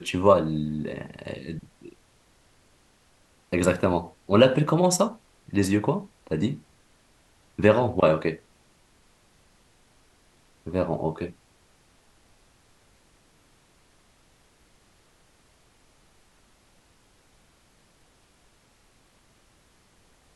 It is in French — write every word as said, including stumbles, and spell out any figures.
Tu vois, le- euh, exactement. On l'appelle comment ça? Les yeux quoi? T'as dit? Véran, ouais, ok. Véran, ok.